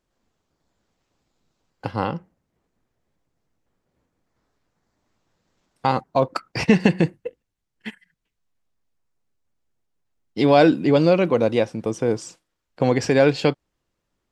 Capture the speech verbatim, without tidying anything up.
Ajá. Ah, ok. Igual, igual no lo recordarías, entonces, como que sería el shock.